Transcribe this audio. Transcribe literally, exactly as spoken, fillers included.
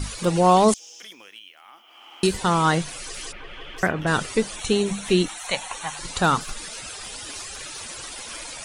The walls feet high are about fifteen feet thick at the top.